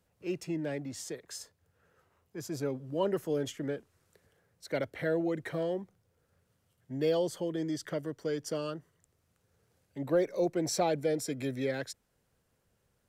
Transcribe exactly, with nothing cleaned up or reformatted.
eighteen ninety-six. This is a wonderful instrument. It's got a pearwood comb, nails holding these cover plates on, and great open side vents that give you access.